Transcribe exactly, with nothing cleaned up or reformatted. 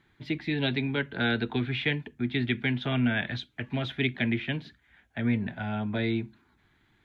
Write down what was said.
six is nothing but uh, the coefficient which is depends on uh, atmospheric conditions. I mean uh, by